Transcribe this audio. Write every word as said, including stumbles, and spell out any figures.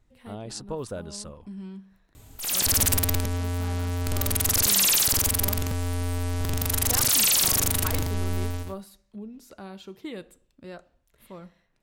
I suppose that is so. Mm-hmm. Was uns auch schockiert. Ja, voll.